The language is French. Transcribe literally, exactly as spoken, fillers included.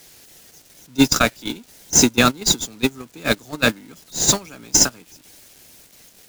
Détraqués, ces derniers se sont développés à grande allure sans jamais s'arrêter.